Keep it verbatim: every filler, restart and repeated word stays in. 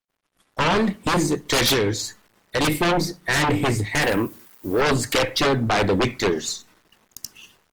All his treasures, elephants and his harem was captured by the victors.